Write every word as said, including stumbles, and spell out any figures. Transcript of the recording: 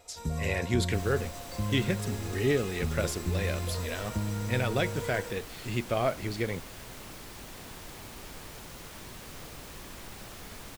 and he was converting. He hit some really impressive layups, you know? And I like the fact that he thought he was getting